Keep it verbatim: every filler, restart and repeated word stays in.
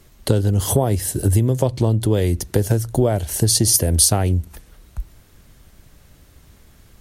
Doeddwn yn chwaith ddim yn fodlon dweud beth oedd gwerth y system sain.